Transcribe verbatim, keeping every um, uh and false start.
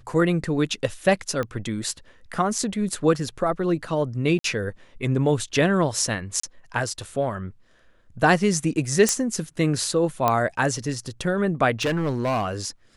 according to which effects are produced, constitutes what is properly called nature in the most general sense as to form. That is, the existence of things so far as it is determined by general laws,